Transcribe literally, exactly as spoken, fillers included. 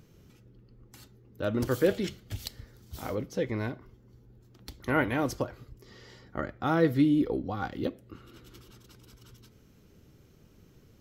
That'd been for fifty. I would have taken that. All right, now let's play. All right, I V Y. Yep.